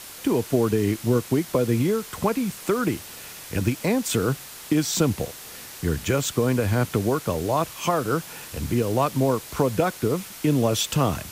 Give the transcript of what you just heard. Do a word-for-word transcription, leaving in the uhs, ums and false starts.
to a four-day work week by the year twenty thirty? And the answer is simple. You're just going to have to work a lot harder and be a lot more productive in less time.